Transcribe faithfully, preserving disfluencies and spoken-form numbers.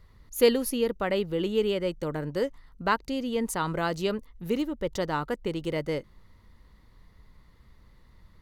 செலூசியர் படை வெளியேறியதைத் தொடர்ந்து பாக்டிரியன் சாம்ராஜ்யம் விரிவு பெற்றதாகத் தெரிகிறது.